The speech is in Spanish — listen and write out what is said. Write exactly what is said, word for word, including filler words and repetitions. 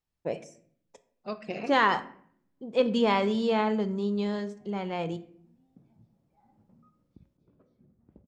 pues. O Ok. sea, el día a día, los niños, la heladería.